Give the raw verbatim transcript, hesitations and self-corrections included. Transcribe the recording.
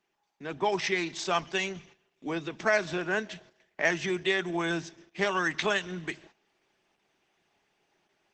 negotiate something with the president as you did with Hillary Clinton